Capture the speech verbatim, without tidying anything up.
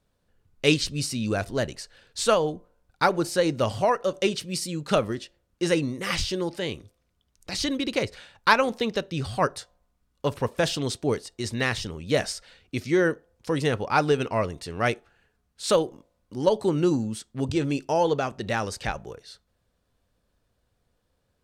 H B C U athletics. So I would say the heart of H B C U coverage is a national thing. That shouldn't be the case. I don't think that the heart of professional sports is national. Yes, if you're, for example, I live in Arlington, right? So local news will give me all about the Dallas Cowboys.